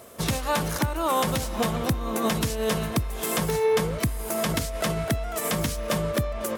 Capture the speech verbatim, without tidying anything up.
چقدر خرابه حالش